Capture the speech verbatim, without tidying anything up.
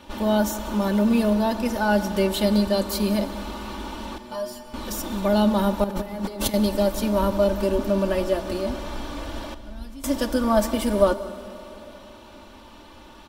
आपको मालूम ही होगा कि आज देवशयनी एकादशी है। आज बड़ा महापर्व है, देवशयनी एकादशी महापर्व के रूप में मनाई जाती है। आज ही से चतुर्मास की शुरुआत